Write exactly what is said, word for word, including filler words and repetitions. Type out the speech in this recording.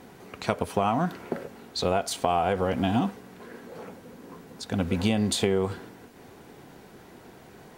cup of flour. So that's five right now. It's going to begin to